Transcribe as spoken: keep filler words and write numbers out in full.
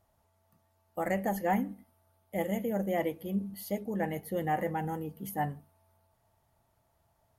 Horretaz gain, erregeordearekin sekulan ez zuen harreman onik izan.